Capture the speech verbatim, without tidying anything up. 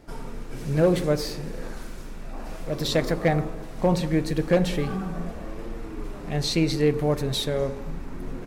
knows what what the sector can contribute to the country and sees the importance. So